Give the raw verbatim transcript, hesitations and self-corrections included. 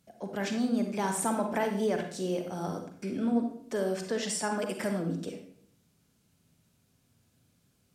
упражнения для самопроверки, ну, в той же самой экономике.